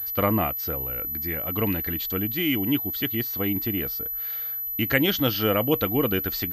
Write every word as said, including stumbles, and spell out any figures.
страна целая, где огромное количество людей, и у них у всех есть свои интересы. И, конечно же, работа города — это всегда